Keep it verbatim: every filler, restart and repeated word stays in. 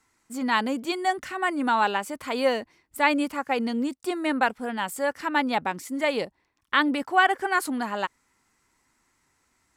लाजिनानै दि नों खामानि मावालासे थायो, जायनि थाखाय नोंनि टिम मेम्बारफोरनासो खामानिया बांसिन जायो। आं बेखौ आरो खोनासंनो हाला!